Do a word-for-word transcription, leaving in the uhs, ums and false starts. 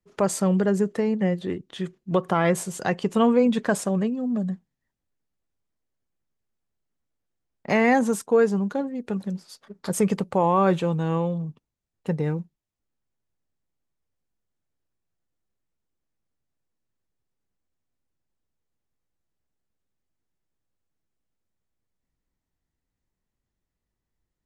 preocupação o Brasil tem, né? De, de botar essas. Aqui tu não vê indicação nenhuma, né? É, essas coisas, eu nunca vi, pelo menos. Assim que tu pode ou não, entendeu?